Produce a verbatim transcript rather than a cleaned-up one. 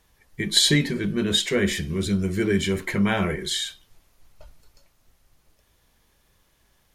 Its seat of administration was in the village of Kamares.